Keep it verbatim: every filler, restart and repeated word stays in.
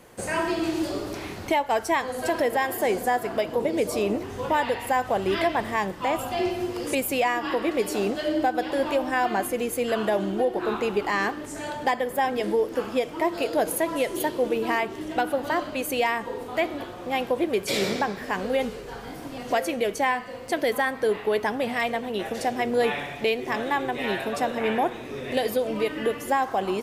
Theo cáo trạng, trong thời gian xảy ra dịch bệnh Covid mười chín, Hoa được giao quản lý các mặt hàng test pê xê rờ Covid mười chín và vật tư tiêu hao mà xê đê xê Lâm Đồng mua của công ty Việt Á. Đạt được giao nhiệm vụ thực hiện các kỹ thuật xét nghiệm SARS-xê o vê hai bằng phương pháp pê xê rờ, test nhanh Covid mười chín bằng kháng nguyên. Quá trình điều tra, trong thời gian từ cuối tháng mười hai năm hai nghìn không trăm hai mươi đến tháng năm năm hai nghìn không trăm hai mươi mốt, lợi dụng việc được giao quản lý